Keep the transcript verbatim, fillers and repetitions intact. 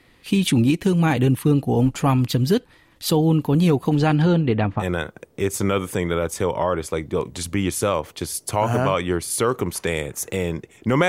Khi chủ nghĩa thương mại đơn phương của ông Trump chấm dứt, Seoul có nhiều không gian hơn để đàm phán. And uh, it's another thing that I tell artists, like, just be yourself, just talk uh-huh. about your circumstance, and no matter